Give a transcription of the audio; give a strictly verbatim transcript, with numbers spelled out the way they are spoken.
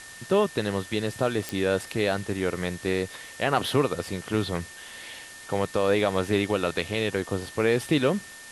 Todo tenemos bien establecidas que anteriormente eran absurdas incluso, como todo, digamos, de igualdad de género y cosas por el estilo.